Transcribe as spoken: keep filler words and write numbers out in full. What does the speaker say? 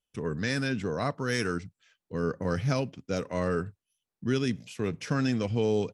or manage or operate or, or, or help that are really sort of turning the whole